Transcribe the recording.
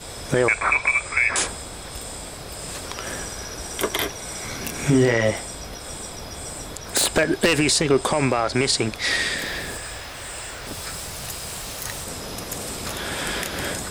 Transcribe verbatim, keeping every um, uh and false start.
Yeah. Every single com bar is missing.